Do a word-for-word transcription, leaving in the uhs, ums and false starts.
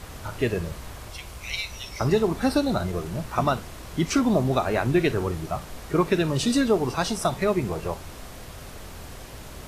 받게 되는, 강제적으로 폐쇄는 아니거든요. 다만 입출금 업무가 아예 안 되게 돼버립니다. 그렇게 되면 실질적으로 사실상 폐업인 거죠.